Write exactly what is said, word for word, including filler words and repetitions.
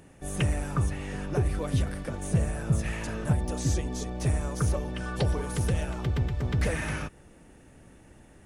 ライフは百かゼロじゃないと信じてよ、そう微笑せよ